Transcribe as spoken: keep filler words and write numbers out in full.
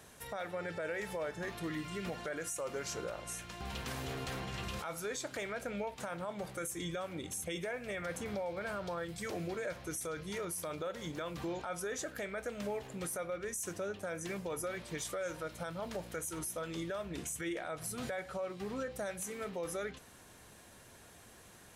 پروانه برای واحدهای تولیدی مختلف صادر شده است. افزایش قیمت مرغ تنها مختص ایلام نیست. حیدر نعمتی معاون هماهنگی امور اقتصادی استاندار ایلام گفت افزایش قیمت مرغ مسبب ستاد تنظیم بازار کشور است و تنها مختص استان ایلام نیست. وی افزود در کارگروه تنظیم بازار